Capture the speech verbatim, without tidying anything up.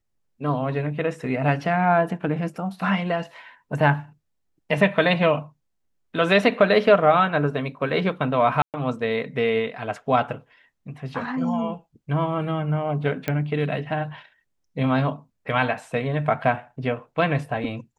No, yo no quiero estudiar allá, ese colegio es todos bailas. O sea, ese colegio, los de ese colegio robaban a los de mi colegio cuando bajábamos de, de a las cuatro. Entonces yo, Ay, no, no, no, no, yo, yo no quiero ir allá. Y me dijo, de malas, se viene para acá. Y yo, bueno, está bien.